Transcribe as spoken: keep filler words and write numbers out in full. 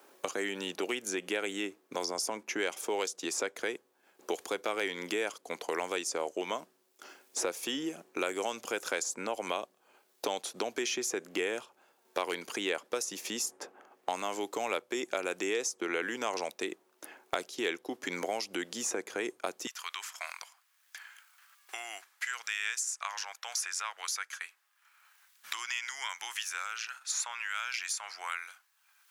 réunit druides et guerriers dans un sanctuaire forestier sacré pour préparer une guerre contre l'envahisseur romain, sa fille, la grande prêtresse Norma, tente d'empêcher cette guerre par une prière pacifiste en invoquant la paix à la déesse de la lune argentée, à qui elle coupe une branche de gui sacré à titre d'offrande. Ô pure déesse argentant ces arbres sacrés, donnez-nous un beau visage, sans nuages et sans voile.